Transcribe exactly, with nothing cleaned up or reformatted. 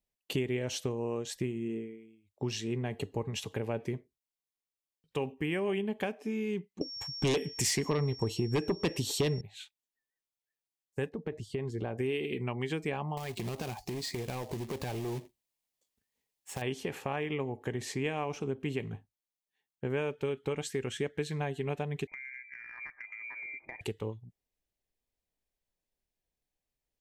κυρία στο, στη κουζίνα και πόρνη στο κρεβάτι. Το οποίο είναι κάτι που, που, που τη σύγχρονη εποχή δεν το πετυχαίνεις. Δεν το πετυχαίνεις. Δηλαδή, νομίζω ότι άμα γινόταν αυτή η σειρά οπουδήποτε αλλού, θα είχε φάει λογοκρισία όσο δεν πήγαινε. Βέβαια, το, τώρα στη Ρωσία παίζει να γινόταν και, και το...